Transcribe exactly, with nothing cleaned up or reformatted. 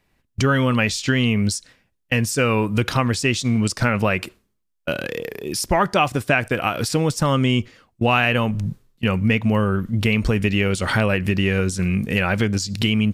during one of my streams. And so the conversation was kind of like uh, sparked off the fact that I, someone was telling me why I don't, you know, make more gameplay videos or highlight videos. And, you know, I've had this gaming